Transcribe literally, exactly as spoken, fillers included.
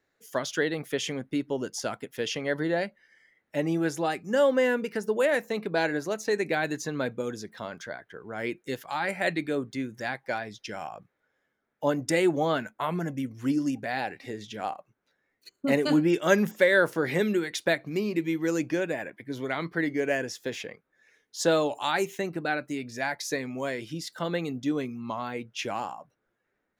frustrating fishing with people that suck at fishing every day. And he was like, no, man, because the way I think about it is, let's say the guy that's in my boat is a contractor, right? If I had to go do that guy's job on day one, I'm going to be really bad at his job. And it would be unfair for him to expect me to be really good at it, because what I'm pretty good at is fishing. So I think about it the exact same way. He's coming and doing my job.